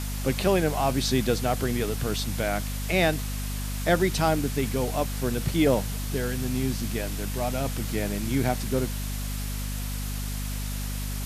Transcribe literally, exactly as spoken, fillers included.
But killing him obviously does not bring the other person back. And every time that they go up for an appeal, they're in the news again. They're brought up again, and you have to go to